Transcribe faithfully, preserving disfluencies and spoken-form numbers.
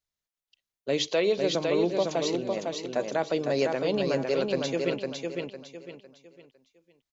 La història es desenvolupa fàcilment, t'atrapa immediatament i manté l'atenció fins al final.